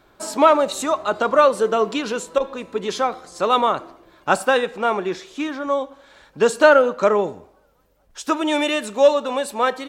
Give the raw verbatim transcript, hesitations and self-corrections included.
С мамой все отобрал за долги жестокий падишах Саламат, оставив нам лишь хижину да старую корову. Чтобы не умереть с голоду, мы с матерью